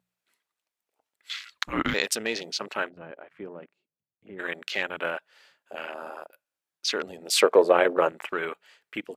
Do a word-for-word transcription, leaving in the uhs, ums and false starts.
It's amazing. Sometimes I, I feel like here in Canada, uh, certainly in the circles I run through, people